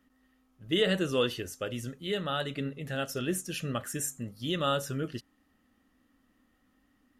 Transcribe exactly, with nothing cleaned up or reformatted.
Wer hätte solches bei diesem ehemaligen internationalistischen Marxisten jemals für möglich